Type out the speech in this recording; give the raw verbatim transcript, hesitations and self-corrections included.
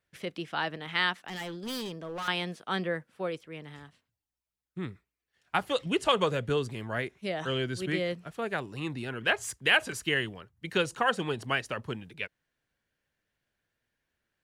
fifty-five and a half, and I lean the Lions under forty-three and a half. Hmm. I feel we talked about that Bills game, right? Yeah. Earlier this we week. Did. I feel like I leaned the under. That's that's a scary one because Carson Wentz might start putting it together.